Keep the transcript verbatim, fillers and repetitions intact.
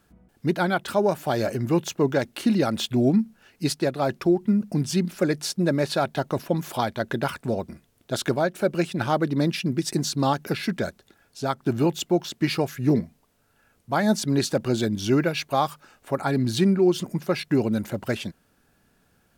Mit einer Trauerfeier im Würzburger Kiliansdom ist der drei Toten und sieben Verletzten der Messerattacke vom Freitag gedacht worden. Das Gewaltverbrechen habe die Menschen bis ins Mark erschüttert, sagte Würzburgs Bischof Jung. Bayerns Ministerpräsident Söder sprach von einem sinnlosen und verstörenden Verbrechen.